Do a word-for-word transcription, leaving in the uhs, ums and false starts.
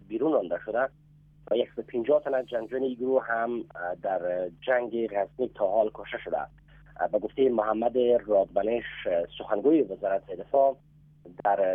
بیرون رانده شده و صد و پنجاه تن از جنگجویان این گروه هم در جنگ غزنی تا حال کشته شده. به گفته محمد رادبنش سخنگوی وزارت دفاع، در